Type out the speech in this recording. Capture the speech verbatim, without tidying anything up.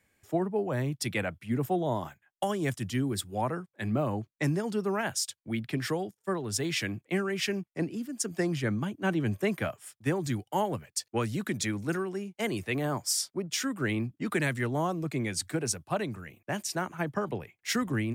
Affordable way to get a beautiful lawn. All you have to do is water and mow, and they'll do the rest. Weed control, fertilization, aeration, and even some things you might not even think of. They'll do all of it, while you can do literally anything else. With TruGreen, you can have your lawn looking as good as a putting green. That's not hyperbole. TruGreen